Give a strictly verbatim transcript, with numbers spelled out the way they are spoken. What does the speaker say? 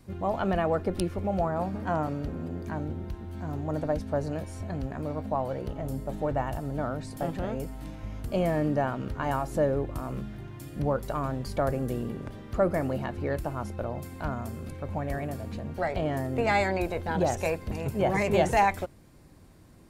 Well, I mean, I work at Beaufort Memorial. Um, I'm um, one of the vice presidents, and I'm over quality. And before that, I'm a nurse by mm-hmm. trade. And um, I also um, worked on starting the program we have here at the hospital um, for coronary intervention. Right. And the irony did not yes. escape me. Yes. Right. Yes. Exactly.